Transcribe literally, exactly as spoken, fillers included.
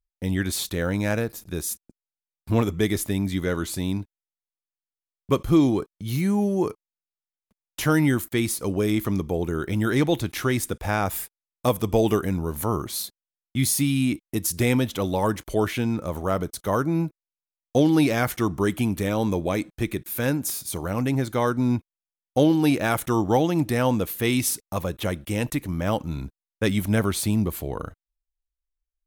and you're just staring at it, this one of the biggest things you've ever seen. But Pooh, you turn your face away from the boulder and you're able to trace the path of the boulder in reverse. You see it's damaged a large portion of Rabbit's garden. Only after breaking down the white picket fence surrounding his garden, only after rolling down the face of a gigantic mountain that you've never seen before.